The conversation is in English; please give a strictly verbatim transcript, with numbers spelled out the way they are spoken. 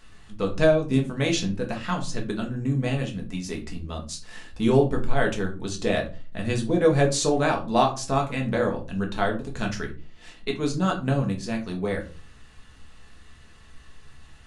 D'Hotel the information that the house had been under new management these eighteen months. The old proprietor was dead, and his widow had sold out lock, stock, and barrel and retired to the country. It was not known exactly where.